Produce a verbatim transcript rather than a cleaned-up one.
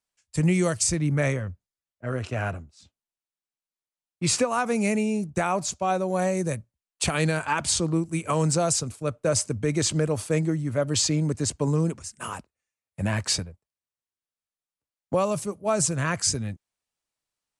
to New York City Mayor Eric Adams. You still having any doubts, by the way, that China absolutely owns us and flipped us the biggest middle finger you've ever seen with this balloon? It was not an accident. Well, if it was an accident,